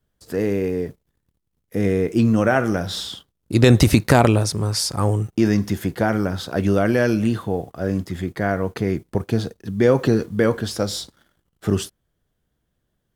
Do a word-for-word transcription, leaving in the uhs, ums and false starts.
eh, eh, ignorarlas. Identificarlas más aún. Identificarlas, ayudarle al hijo a identificar, ok, porque veo que, veo que estás frustrado.